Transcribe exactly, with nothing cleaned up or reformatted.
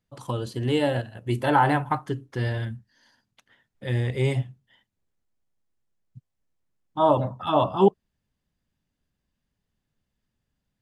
خالص، اللي هي بيتقال عليها محطة آه آه ايه اه اه أو